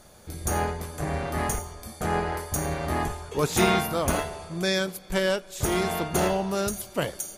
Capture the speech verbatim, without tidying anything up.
Well, she's the man's pet, she's the woman's friend.